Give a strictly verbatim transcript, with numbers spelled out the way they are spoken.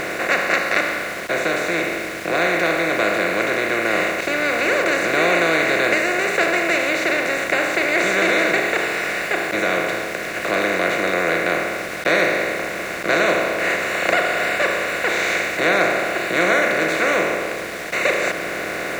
S F C. Why are you talking about him? What did he do now? He revealed his No, name. no, he didn't. Isn't this something that you should have discussed in your sleep? He's out. Calling Marshmallow right now. Hey, Mellow. Yeah, you heard. It's true.